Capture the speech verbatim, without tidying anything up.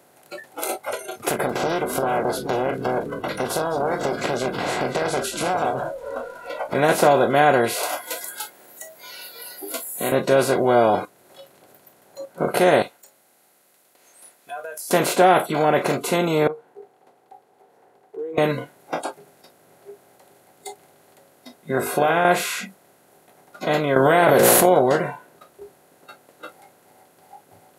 to complete a flight is weird, but it's all worth it because it, it does its job. And that's all that matters. And it does it well. Okay. Now that's cinched off, you want to continue bringing your flash and your rabbit forward.